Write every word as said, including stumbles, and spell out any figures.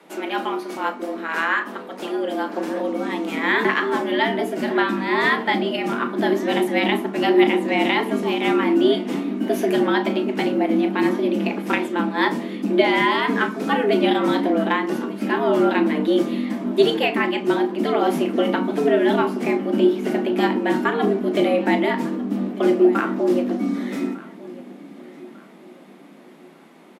Sebenarnya kalau langsung sholat duha, takutnya udah gak keburu duhanya. Nah, alhamdulillah udah seger banget. Tadi emang aku tuh habis beres-beres tapi gak beres-beres, terus akhirnya mandi. Terus seger banget, tadi tadi badannya panas jadi kayak fresh banget. Dan aku kan udah jarang banget tuluran, terus aku sekarang tuluran lagi. Jadi kayak kaget banget gitu loh, si kulit aku tuh benar-benar langsung kayak putih seketika, bahkan lebih putih daripada kulit muka aku gitu.